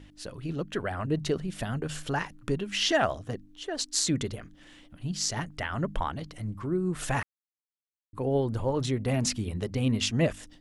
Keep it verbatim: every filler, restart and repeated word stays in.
So he looked around until he found a flat bit of shell that just suited him. He sat down upon it and grew fat. Gold holds your Dansky in the Danish myth.